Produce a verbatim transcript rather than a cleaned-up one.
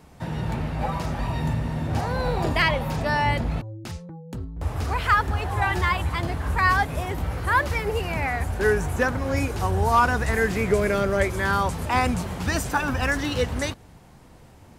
Mmm, that is good. We're halfway through our night and the crowd is pumping here. There's definitely a lot of energy going on right now. And this type of energy, it makes